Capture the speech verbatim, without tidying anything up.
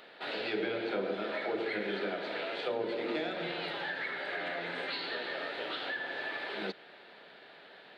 in the event of an unfortunate disaster. So if you can,